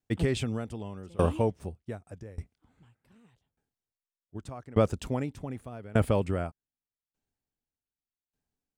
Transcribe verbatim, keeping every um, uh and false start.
Vacation rental owners are hopeful. Yeah, a day. Oh, my God. We're talking about the twenty twenty-five N F L draft.